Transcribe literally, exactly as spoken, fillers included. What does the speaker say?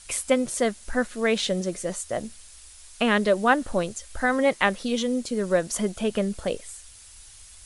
extensive perforations existed, and at one point permanent adhesion to the ribs had taken place.